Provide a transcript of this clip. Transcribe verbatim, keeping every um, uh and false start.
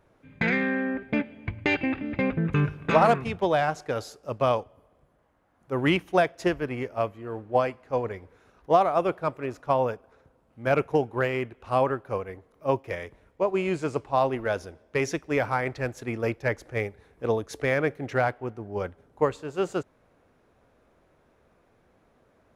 A lot of people ask us about the reflectivity of your white coating. A lot of other companies call it medical grade powder coating. Okay, what we use is a poly resin, basically a high intensity latex paint. It'll expand and contract with the wood. Of course, this is a